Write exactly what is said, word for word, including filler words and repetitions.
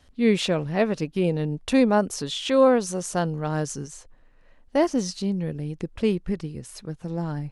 You shall have it again in two months as sure as the sun rises. That is generally the plea piteous with a lie.